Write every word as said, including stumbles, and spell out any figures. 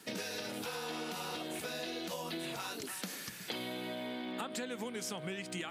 Apfel und Hanf. Am Telefon ist noch Milch, die